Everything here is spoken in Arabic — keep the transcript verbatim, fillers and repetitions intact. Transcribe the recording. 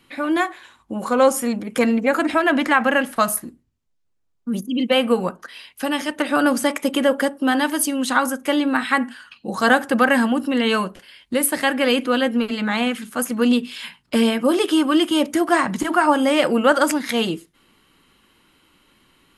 الحقنة وخلاص، اللي كان اللي بياخد الحقنة بيطلع بره الفصل ويسيب الباقي جوه. فانا خدت الحقنه وساكته كده وكاتمه نفسي ومش عاوزه اتكلم مع حد، وخرجت بره هموت من العياط. لسه خارجه لقيت ولد من اللي معايا في الفصل بيقول لي آه بقول لك ايه بقول لك ايه بتوجع بتوجع ولا ايه، والواد اصلا خايف.